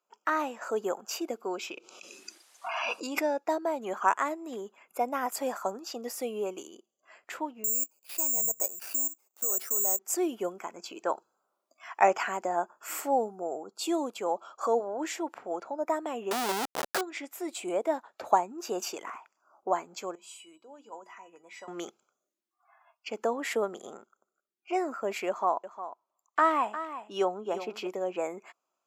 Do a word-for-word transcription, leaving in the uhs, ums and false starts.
爱和勇气的故事。一个丹麦女孩安妮在纳粹横行的岁月里，出于善良的本心，做出了最勇敢的举动。而她的父母、舅舅和无数普通的丹麦人民更是自觉地团结起来，挽救了许多犹太人的生命。这都说明，任何时候，爱永远是值得人